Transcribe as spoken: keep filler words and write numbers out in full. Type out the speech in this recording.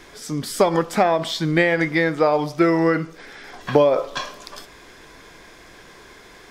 some summertime shenanigans I was doing, but